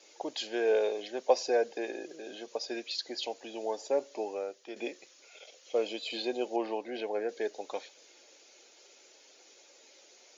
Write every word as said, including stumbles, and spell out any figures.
Écoute, je vais, euh, je vais passer à des, je vais passer à des petites questions plus ou moins simples pour euh, t'aider. Enfin, je suis généreux aujourd'hui, j'aimerais bien payer ton café.